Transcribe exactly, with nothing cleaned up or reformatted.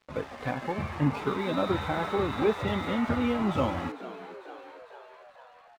Tackle, and Curry, another tackler with him into the end zone.